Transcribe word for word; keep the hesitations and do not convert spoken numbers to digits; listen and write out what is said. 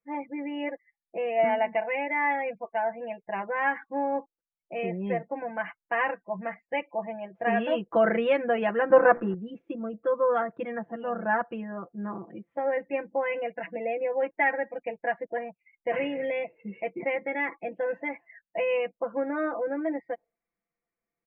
es vivir eh, a la carrera, enfocados en el trabajo, eh, Sí, ser como más parcos, más secos en el trato. sí, corriendo y hablando rapidísimo y todo, ah, quieren hacerlo Sí. rápido. No, es Todo el tiempo en el Transmilenio voy tarde porque el tráfico es terrible, etcétera. Entonces, eh, pues uno, uno en Venezuela